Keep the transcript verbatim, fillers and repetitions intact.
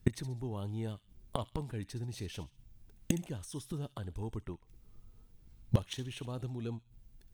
ആഴ്ച മുമ്പ് വാങ്ങിയ അപ്പം കഴിച്ചതിന് ശേഷം എനിക്ക് അസ്വസ്ഥത അനുഭവപ്പെട്ടു. ഭക്ഷ്യവിഷബാധ മൂലം